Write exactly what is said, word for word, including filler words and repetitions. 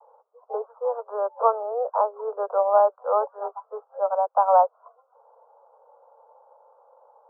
Le sire de Pommier a vu le roi George le Sixth sur la paroisse.